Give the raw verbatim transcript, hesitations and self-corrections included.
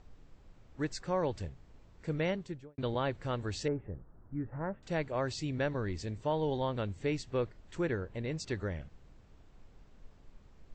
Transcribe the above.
Ritz-Carlton. Command to join the live conversation. Use hashtag R C Memories and follow along on Facebook, Twitter, and Instagram.